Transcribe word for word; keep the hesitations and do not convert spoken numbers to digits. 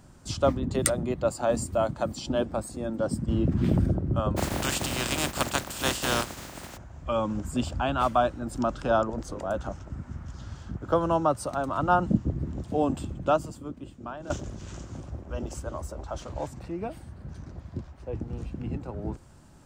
Stabilität angeht. Das heißt, da kann es schnell passieren, dass die ähm, durch die geringe Kontaktfläche ähm, sich einarbeiten ins Material und so weiter. Dann kommen wir nochmal zu einem anderen und das ist wirklich meine, wenn ich es denn aus der Tasche rauskriege, vielleicht nehme ich in die hintere Hose.